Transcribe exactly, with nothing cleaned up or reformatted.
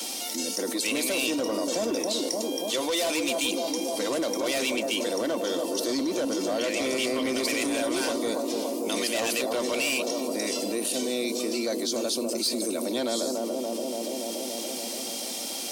¿Pero qué me está haciendo con los cables? Yo voy a dimitir. Pero bueno, voy a dimitir. Pero bueno, pero usted dimita, pero no haga que me dejen hablar. No me dejan de proponer. Déjame que diga que son las once y seis de la mañana.